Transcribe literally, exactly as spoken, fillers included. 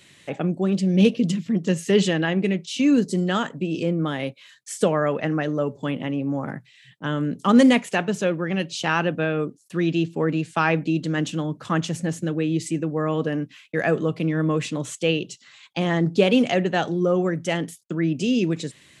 If I'm going to make a different decision, I'm going to choose to not be in my sorrow and my low point anymore. Um, on the next episode, we're going to chat about three D, four D, five D dimensional consciousness and the way you see the world and your outlook and your emotional state, and getting out of that lower dense three D, which is